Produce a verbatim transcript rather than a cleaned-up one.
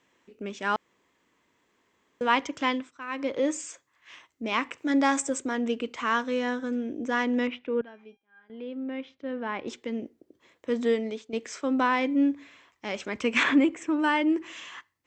mich auch. Die zweite kleine Frage ist, merkt man das, dass man Vegetarierin sein möchte oder vegan leben möchte? Weil ich bin persönlich nichts von beiden. Äh, ich meinte gar nichts von beiden.